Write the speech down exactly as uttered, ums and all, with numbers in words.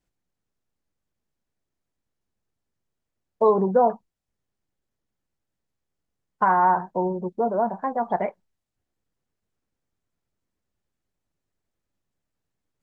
Ừ, đúng rồi. À, ừ, đúng rồi, đúng rồi, nó khác nhau thật đấy.